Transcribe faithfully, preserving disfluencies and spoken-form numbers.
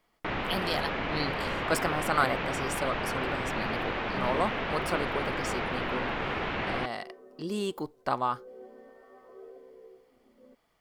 En vielä. Mm. Koska mä sanoin, että siis se, oli, se oli vähän semmoinen niin nolo, mutta se oli kuitenkin sit niin kuin, äh, liikuttava